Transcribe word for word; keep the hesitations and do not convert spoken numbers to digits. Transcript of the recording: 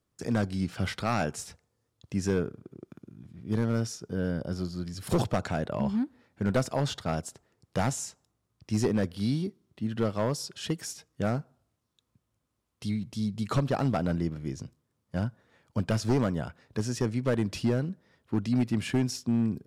Lebensenergie verstrahlst, diese, wie nennt man das, äh, also so diese Fruchtbarkeit auch, mhm. wenn du das ausstrahlst, das, diese Energie, die du da rausschickst, ja, die, die, die kommt ja an bei anderen Lebewesen, ja, und das will man ja. Das ist ja wie bei den Tieren, wo die mit dem schönsten